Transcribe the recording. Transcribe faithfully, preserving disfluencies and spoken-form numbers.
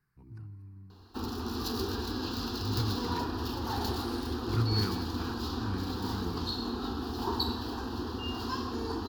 겁니다. 음... 어렵네요.